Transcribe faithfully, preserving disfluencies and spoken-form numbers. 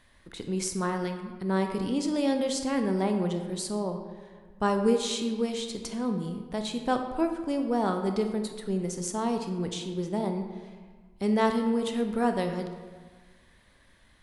looked at me smiling, and I could easily understand the language of her soul, by which she wished to tell me that she felt perfectly well the difference between the society in which she was then and that in which her brother had